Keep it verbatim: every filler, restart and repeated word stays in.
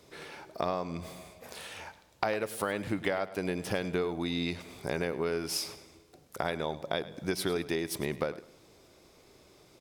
Um, I had a friend who got the Nintendo Wii, and it was, I know, I, this really dates me, but